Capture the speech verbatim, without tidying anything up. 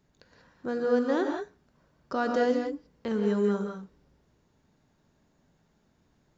Manuela Gordon and Wilmer